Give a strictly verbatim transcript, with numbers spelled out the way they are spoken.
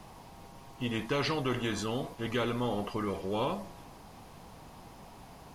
Il est agent de liaison également entre le roi